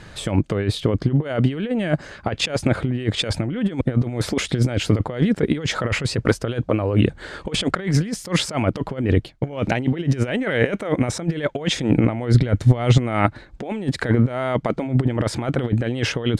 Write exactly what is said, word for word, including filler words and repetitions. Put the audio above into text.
всем. То есть вот любые объявления от частных людей к частным людям, я думаю, слушатель знает, что такое Авито, и очень хорошо себе представляет по аналогии. В общем, Craigslist то же самое, только в Америке. Вот, они были дизайнеры, это на самом деле очень, на мой взгляд, важно помнить, когда потом мы будем рассматривать дальнейшую эволюцию